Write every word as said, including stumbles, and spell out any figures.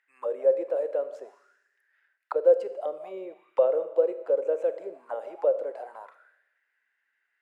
मर्यादित आहेत आमचे. कदाचित आम्ही पारंपरिक कर्जासाठी नाही पात्र ठरणार.